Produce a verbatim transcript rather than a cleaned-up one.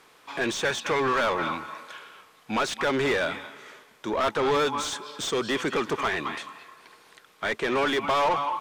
ancestral realm must come here to utter words so difficult to find. I can only bow